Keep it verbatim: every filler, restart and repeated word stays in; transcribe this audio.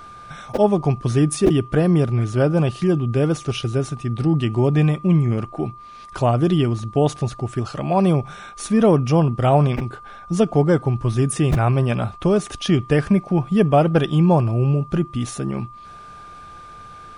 Ova kompozicija je premijerno izvedena hiljadu devetsto šezdeset druge. godine u Njujorku. Klavir je uz Bostonsku filharmoniju svirao John Browning, za koga je kompozicija i namenjena, to jest čiju tehniku je Barber imao na umu pri pisanju.